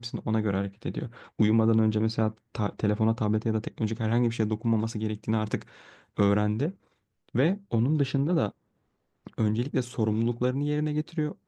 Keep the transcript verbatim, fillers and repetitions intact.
ona göre hareket ediyor. Uyumadan önce mesela ta- telefona, tablete ya da teknolojik herhangi bir şeye dokunmaması gerektiğini artık öğrendi. Ve onun dışında da öncelikle sorumluluklarını yerine getiriyor.